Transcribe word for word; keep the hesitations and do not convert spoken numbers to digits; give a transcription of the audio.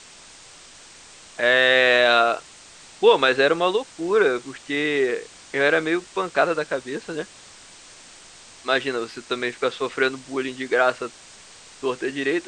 É... Pô, mas era uma loucura, porque eu era meio pancada da cabeça, né? Imagina, você também ficar sofrendo bullying de graça, torta e direita.